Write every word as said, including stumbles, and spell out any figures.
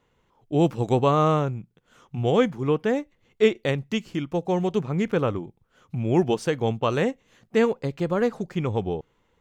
অ' ভগৱান, মই ভুলতে এই এণ্টিক শিল্পকৰ্মটো ভাঙি পেলালোঁ। মোৰ বছে গম পালে তেওঁ একেবাৰে সুখী নহ'ব।